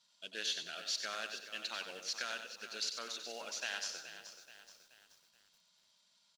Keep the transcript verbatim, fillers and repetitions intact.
edition of Scud entitled Scud the Disposable Assassin.